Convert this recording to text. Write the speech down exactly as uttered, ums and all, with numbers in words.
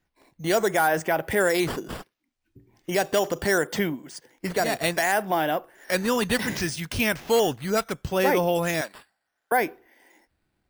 The other guy's got a pair of aces. He got dealt a pair of twos. He's got yeah, a and, bad lineup. And the only difference is you can't fold. You have to play right. the whole hand. Right.